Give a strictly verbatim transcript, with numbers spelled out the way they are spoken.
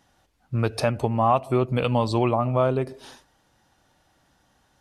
Mit Tempomat wird mir immer so langweilig.